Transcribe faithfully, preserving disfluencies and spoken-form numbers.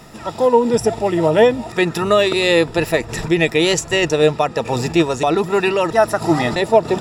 Acolo unde este polivalent. Pentru noi e perfect. Bine că este, să avem partea pozitivă a lucrurilor. Viața cum e? E foarte